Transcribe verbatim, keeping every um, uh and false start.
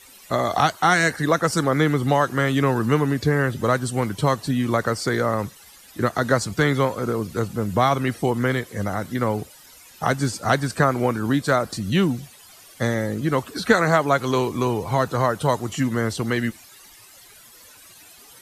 Uh, I, I actually, like I said, my name is Mark, man. You don't remember me, Terrence, but I just wanted to talk to you. Like I say, um, you know, I got some things on that was, that's been bothering me for a minute, and I, you know, I just, I just kind of wanted to reach out to you, and you know, just kind of have like a little, little heart-to-heart talk with you, man. So maybe.